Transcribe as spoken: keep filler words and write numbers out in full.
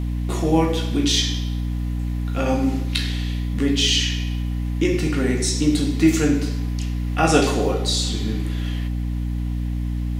chord which um, which integrates into different other chords. Mm-hmm.